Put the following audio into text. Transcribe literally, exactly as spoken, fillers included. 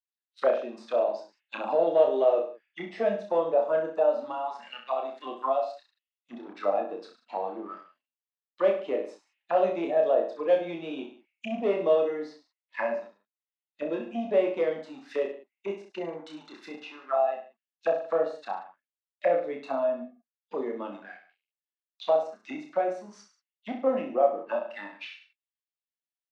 fresh installs, and a whole lot of love, you transformed one hundred thousand miles and a body full of rust into a drive that's all your own. Brake kits, L E D headlights, whatever you need, eBay Motors has it. And with eBay Guaranteed Fit, it's guaranteed to fit your ride the first time, every time, or your money back. Plus, at these prices, you're burning rubber, not cash.